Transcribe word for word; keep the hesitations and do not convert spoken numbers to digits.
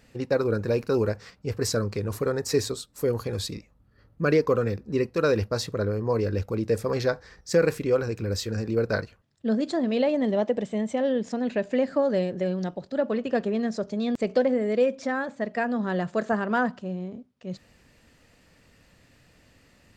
militar durante la dictadura y expresaron que no fueron excesos, fue un genocidio. María Coronel, directora del Espacio para la Memoria, la Escuelita de Famaillá, se refirió a las declaraciones del libertario. Los dichos de Milei en el debate presidencial son el reflejo de, de una postura política que vienen sosteniendo sectores de derecha cercanos a las Fuerzas Armadas que... que...